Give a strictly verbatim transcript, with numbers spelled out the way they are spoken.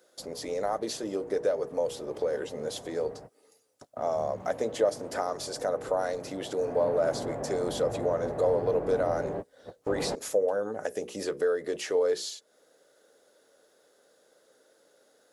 and obviously you'll get that with most of the players in this field. Um, I think Justin Thomas is kind of primed. He was doing well last week too, so if you want to go a little bit on recent form, I think he's a very good choice.